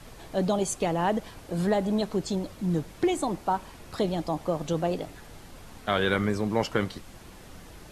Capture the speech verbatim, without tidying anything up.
dans l'escalade. Vladimir Poutine ne plaisante pas, prévient encore Joe Biden. Alors il y a la Maison Blanche quand même qui